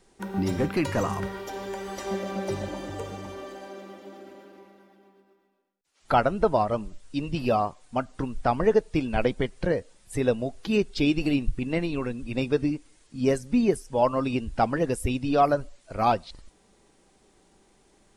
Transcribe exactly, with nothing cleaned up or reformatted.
நீங்கள் கேட்கலாம். கடந்த வாரம் இந்தியா மற்றும் தமிழகத்தில் நடைபெற்ற சில முக்கிய செய்திகளின் பின்னணியுடன் இணைவது எஸ் பி எஸ் வானொலியின் தமிழக செய்தியாளர் ராஜ்.